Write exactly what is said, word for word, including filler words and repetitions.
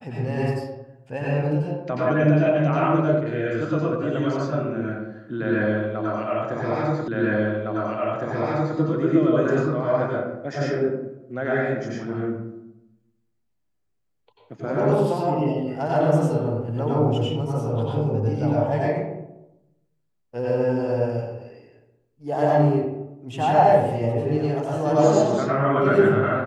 بحب الناس، فاهم أنت؟ طب هل أنت أنت عندك آآ خطط بديلة مثلًا ل لو ح بتتحط في ل لو ح بتتحط في خطط بديلة والّا هي خطة واحدة فشلت، نجحت مش مهم؟ أنت والله بص فاهم؟ يا صاحبي، يعني أنا مثلا لو بشوف مثلا خطط بديلة أو حاجة، آه يعني مش عارف يعني فاهمني، أصل هو أصل بُص، أنا هاقول لك الدنيا في. حاجة.